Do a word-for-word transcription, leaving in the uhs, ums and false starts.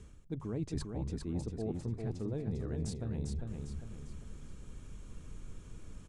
The greatest quantities are bought from Catalonia in Spain.